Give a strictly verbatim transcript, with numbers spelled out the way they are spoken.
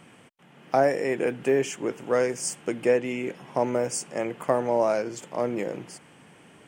I ate a dish with rice, spaghetti, hummus, and caramelized onions.